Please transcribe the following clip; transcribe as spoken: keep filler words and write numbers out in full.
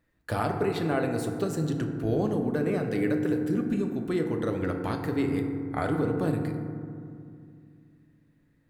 Corporation ஆளுங்க சுத்தம் செஞ்சுட்டு போன உடனே அந்த இடத்துல திருப்பியும் குப்பைய கொட்டுறவங்கள பார்க்கவே அருவருப்பா இருக்கு.